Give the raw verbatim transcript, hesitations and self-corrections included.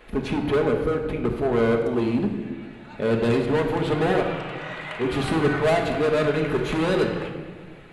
The Chief Tail a thirteen to four lead. And uh, he's going for some more. Which you see the crotch again underneath the chin. And